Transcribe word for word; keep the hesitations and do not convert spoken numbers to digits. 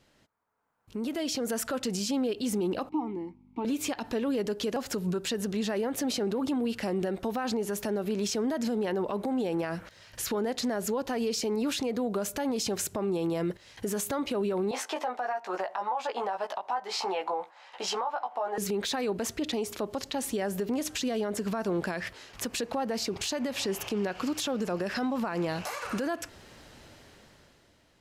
Nie daj się zaskoczyć zimie i zmień opony. Policja apeluje do kierowców, by przed zbliżającym się długim weekendem poważnie zastanowili się nad wymianą ogumienia. Słoneczna, złota jesień już niedługo stanie się wspomnieniem. Zastąpią ją niskie temperatury, a może i nawet opady śniegu. Zimowe opony zwiększają bezpieczeństwo podczas jazdy w niesprzyjających warunkach, co przekłada się przede wszystkim na krótszą drogę hamowania. Dodatkowo